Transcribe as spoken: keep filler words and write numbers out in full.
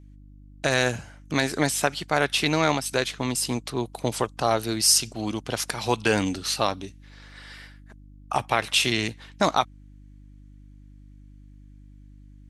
É, mas, mas sabe que Paraty não é uma cidade que eu me sinto confortável e seguro pra ficar rodando, sabe? A parte. Não, a-